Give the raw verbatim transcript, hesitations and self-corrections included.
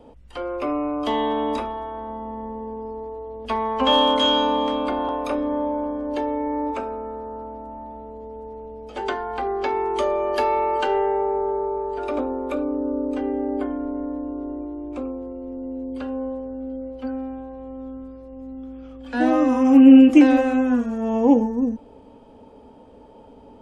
忘掉